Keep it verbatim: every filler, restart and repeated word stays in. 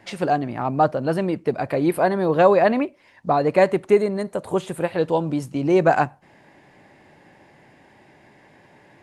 في الانمي عامه لازم تبقى كيف انمي وغاوي انمي، بعد كده تبتدي ان انت تخش في رحله ون بيس دي. ليه بقى؟